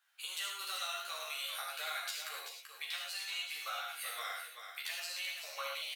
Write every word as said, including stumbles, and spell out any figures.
हिन्जाव गोदाना गावनि आगदा आथिंखौ बिथांजोनि बिमा एबा बिथांजोनि फंबायनि